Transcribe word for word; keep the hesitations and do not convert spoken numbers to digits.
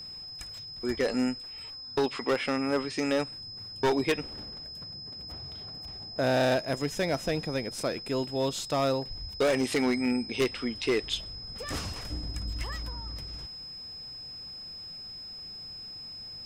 We're getting full progression and everything now. What are we hitting? Uh, everything, I think. I think it's like a Guild Wars style. But anything we can hit, we hit.